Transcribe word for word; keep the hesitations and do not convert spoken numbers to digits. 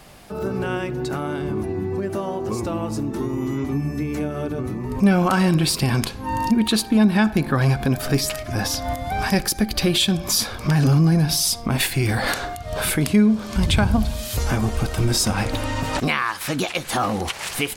No, I understand. You would just be unhappy growing up in a place like this. My expectations, my loneliness, my fear. For you, my child, I will put them aside. Nah, forget it all. Fifty